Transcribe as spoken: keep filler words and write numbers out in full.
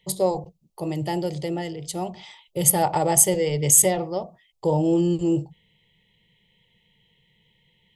justo comentando el tema del lechón, es a, a base de, de cerdo con un